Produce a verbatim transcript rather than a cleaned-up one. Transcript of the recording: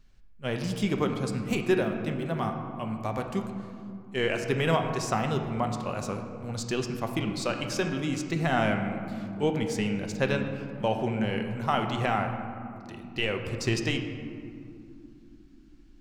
Når jeg lige kigger på den, så er sådan, hey, det der, det minder mig om Babadook. Øh, altså det minder mig om designet på monstret, altså nogle af stillelsen fra filmen. Så eksempelvis det her øh, åbningsscene, lad os tage den, hvor hun, øh, hun har jo de her, det, det er jo P T S D